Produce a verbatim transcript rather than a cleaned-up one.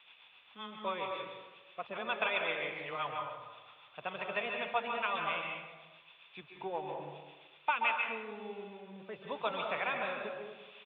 Hum, pois, pode ser mesmo atrair esse, João. Até mas a Catarina também pode enganá-lo, não é? Tipo como? Pá, mete no Facebook ou no Instagram.